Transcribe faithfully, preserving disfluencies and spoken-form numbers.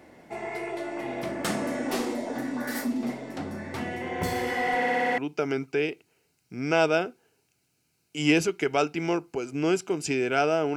Absolutamente nada. Y eso que Baltimore pues no es considerada una